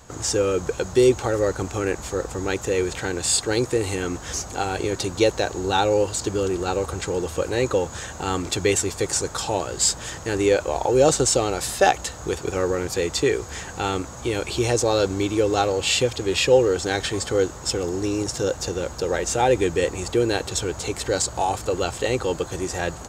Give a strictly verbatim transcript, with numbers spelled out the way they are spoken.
So a, a big part of our component for, for Mike today was trying to strengthen him, uh, you know, to get that lateral stability, lateral control of the foot and ankle, um, to basically fix the cause. Now, the uh, we also saw an effect with, with our runner today too. Um, you know, he has a lot of medial lateral shift of his shoulders, and actually sort of, sort of leans to, to the, the right side a good bit, and he's doing that to sort of take stress off the left ankle because he's had